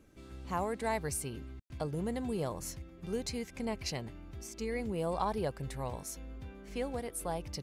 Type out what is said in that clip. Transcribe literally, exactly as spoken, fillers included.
power driver seat, aluminum wheels, Bluetooth connection, steering wheel audio controls. Feel what it's like to